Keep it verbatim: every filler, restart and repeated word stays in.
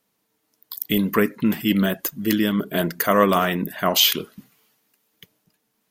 In Britain he met William and Caroline Herschel.